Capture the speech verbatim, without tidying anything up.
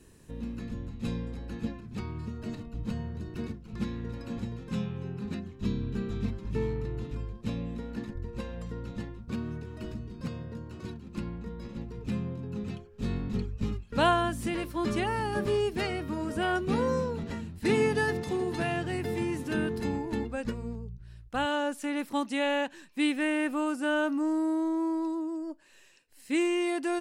Passez les frontières, vivez vos amours, filles de trouvères et fils de troubadours. Passez les frontières, vivez vos amours, filles de